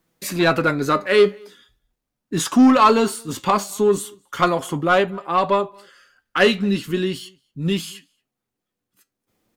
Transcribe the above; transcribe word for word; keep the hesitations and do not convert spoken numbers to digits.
basically hat er dann gesagt, ey, ist cool alles, das passt so, es kann auch so bleiben, aber eigentlich will ich nicht